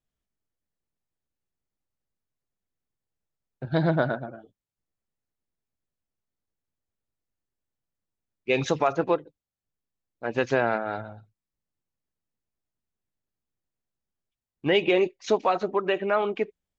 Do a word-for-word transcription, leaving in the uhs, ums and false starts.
Gangs of Wasseypur. अच्छा अच्छा। नहीं, गैंग्स ऑफ वासेपुर देखना उनके